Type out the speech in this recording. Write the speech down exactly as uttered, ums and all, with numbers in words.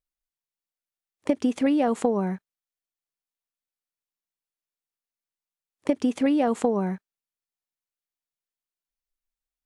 fifty-three oh four, fifty-three oh four.